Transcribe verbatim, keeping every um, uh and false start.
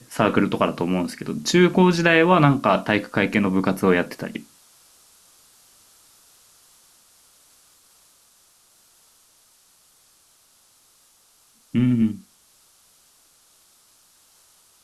サークルとかだと思うんですけど、中高時代はなんか体育会系の部活をやってたり。うん。